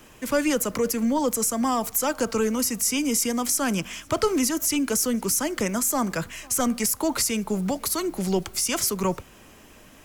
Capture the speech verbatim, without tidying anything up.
Овец, а против молодца сама овца, которая носит сене, сено в сани. Потом везет Сенька Соньку с Санькой на санках. Санки скок, Сеньку в бок, Соньку в лоб, все в сугроб.